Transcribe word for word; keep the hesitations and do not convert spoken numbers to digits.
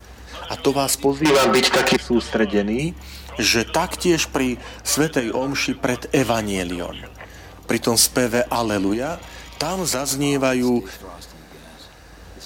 A to vás pozývam byť taký sústredený, že taktiež pri svätej omši pred evanjeliom, pri tom speve Aleluja, tam zaznievajú